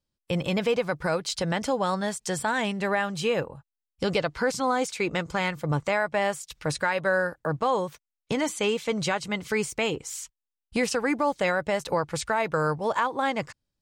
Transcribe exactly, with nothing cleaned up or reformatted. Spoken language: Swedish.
an innovative approach to mental wellness designed around you. You'll get a personalized treatment plan from a therapist, prescriber, or both in a safe and judgment-free space. Your Cerebral therapist or prescriber will outline a